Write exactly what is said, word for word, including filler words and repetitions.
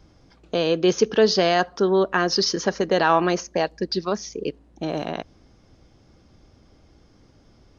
é, desse projeto A Justiça Federal Mais Perto de Você. É,